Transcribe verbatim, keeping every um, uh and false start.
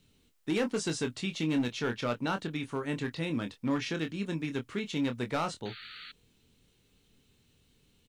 The emphasis of teaching in the church ought not to be for entertainment, nor should it even be the preaching of the gospel.